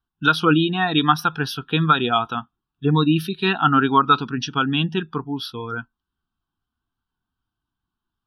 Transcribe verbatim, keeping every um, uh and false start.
La sua linea è rimasta pressoché invariata. Le modifiche hanno riguardato principalmente il propulsore.